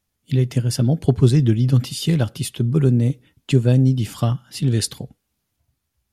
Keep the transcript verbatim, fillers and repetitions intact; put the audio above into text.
Il a été récemment proposé de l'identifier à l'artiste bolonais Giovanni di Fra Silvestro.